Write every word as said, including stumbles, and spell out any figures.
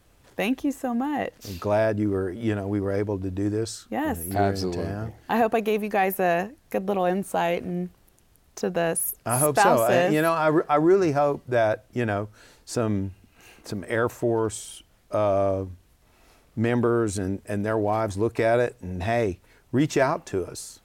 Thank you so much. I'm glad you were, you know, we were able to do this. Yes. Uh, Absolutely. In town. I hope I gave you guys a good little insight and to the I hope spouses. so. I, you know, I, re- I really hope that, you know, some some Air Force uh, members and, and their wives look at it and, hey, reach out to us.